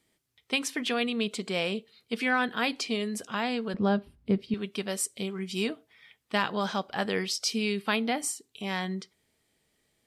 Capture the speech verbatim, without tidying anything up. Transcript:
Thanks for joining me today. If you're on iTunes, I would love if you would give us a review. That will help others to find us and